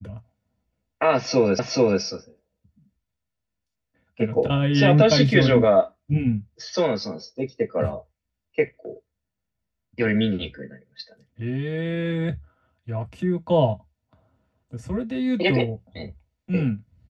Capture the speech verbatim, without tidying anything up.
だ。ああ、そうです。そうです。そうです。結構。大その新しい球場に、が、うん。そうなんです、そうなんです。できてから、結構、より見に行くようになりましたね。ええ野球か。それで言う逆に、と、え、え、うん。